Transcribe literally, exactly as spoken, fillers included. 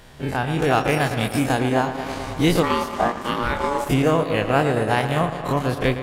A mí pero apenas me quita vida y eso ha sido el radio de daño con respecto